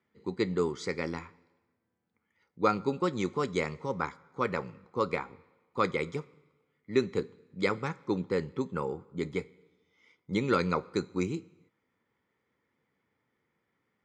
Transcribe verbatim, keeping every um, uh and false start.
của kinh đồ Sagala. Hoàng cung có nhiều kho vàng, kho bạc, kho đồng, kho gạo, kho vải dốc, lương thực, giáo mát, cung tên, thuốc nổ, vân vân. Những loại ngọc cực quý